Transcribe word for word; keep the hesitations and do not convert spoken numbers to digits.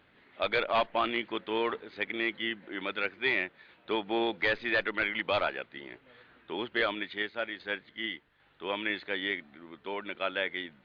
अगर आप पानी को तोड़ सकने की हिम्मत रखते हैं तो वो गैसेज ऑटोमेटिकली बाहर आ जाती हैं। तो उस पर हमने छः साल रिसर्च की, तो हमने इसका ये तोड़ निकाला है कि